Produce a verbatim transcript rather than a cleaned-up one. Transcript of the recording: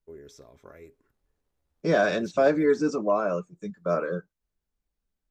for yourself, right? Yeah, and five years is a while if you think about it.